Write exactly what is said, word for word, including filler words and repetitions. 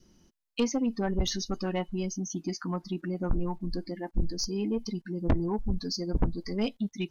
Es habitual ver sus fotografías en sitios como doble u doble u doble u punto terra punto c l, doble u doble u doble u punto cedo punto t v y